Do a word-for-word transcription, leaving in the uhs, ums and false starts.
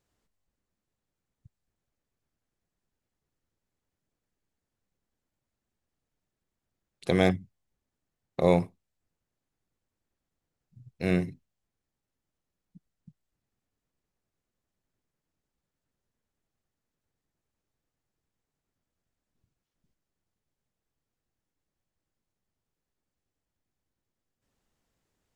تمام. اه. امم.